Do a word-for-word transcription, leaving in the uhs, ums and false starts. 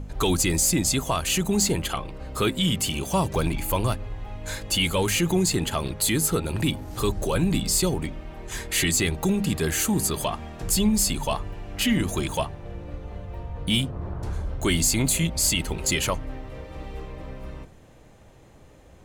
构建信息化施工现场和一体化管理方案，提高施工现场决策能力和管理效率，实现工地的数字化、精细化、智慧化。一、轨行区系统介绍。